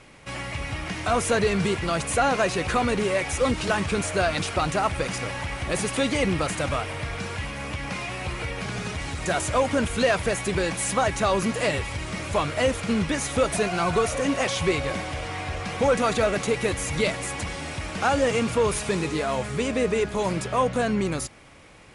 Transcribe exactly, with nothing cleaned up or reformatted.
Außerdem bieten euch zahlreiche Comedy-Acts und Kleinkünstler entspannte Abwechslung. Es ist für jeden was dabei. Das Open Flair Festival zweitausendelf. Vom elften bis vierzehnten August in Eschwege. Holt euch eure Tickets jetzt. Alle Infos findet ihr auf w w w punkt open